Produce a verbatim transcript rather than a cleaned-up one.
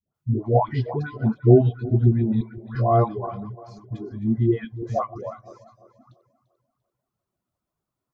The Washington and Old Dominion trial runs to the immediate southwest.